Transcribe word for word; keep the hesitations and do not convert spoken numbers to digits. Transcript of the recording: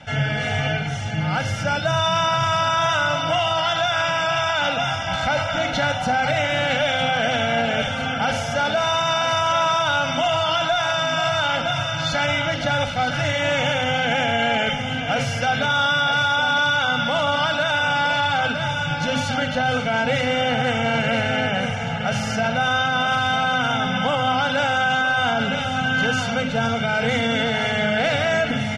السلام على الخد كالتريد السلام على شيبك الخدير السلام على جسمك الغريب السلام على جسمك الغريب